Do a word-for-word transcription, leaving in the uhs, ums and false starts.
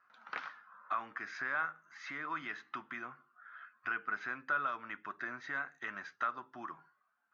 Aunque sea ciego y estúpido, representa la omnipotencia en estado puro.